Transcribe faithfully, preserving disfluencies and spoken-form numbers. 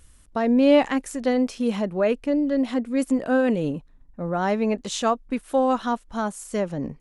By mere accident he had wakened and had risen early, arriving at the shop before half past seven.